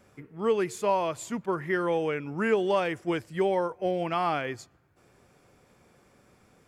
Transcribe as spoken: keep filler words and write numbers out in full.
really saw a superhero in real life with your own eyes.